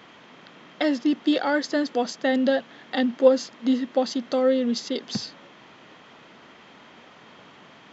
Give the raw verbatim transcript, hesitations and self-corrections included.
S D P R stands for Standard and Poor's Depository Receipts